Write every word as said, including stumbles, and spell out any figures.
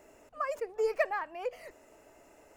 ไม่ถึงดีขนาดนี้